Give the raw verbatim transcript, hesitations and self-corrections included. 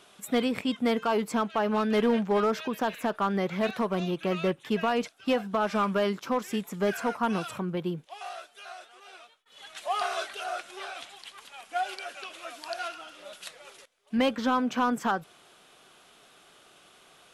Ների խիտ ներկայության պայմաններում որոշ կուսակցականներ հերթով են եկել դեպքի վայր և բաժանվել չորսից վեց հոգանոց խմբերի։ Մեկ ժամ չանցած